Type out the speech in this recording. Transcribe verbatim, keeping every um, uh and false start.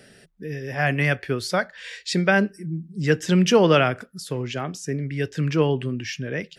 her ne yapıyorsak. Şimdi ben yatırımcı olarak soracağım. Senin bir yatırımcı olduğunu düşünerek.